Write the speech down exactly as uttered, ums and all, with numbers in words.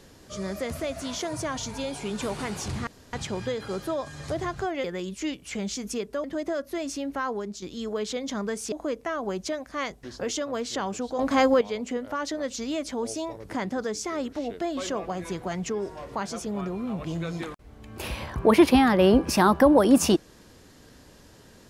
只能在赛季剩下时间寻求和其他球队合作。而他个人写了一句：“全世界都推特最新发文指意味深长的协会大为震撼。”而身为少数公开为人权发声的职业球星，坎特的下一步备受外界关注。华视新闻刘韵编译。我是陈雅玲，想要跟我一起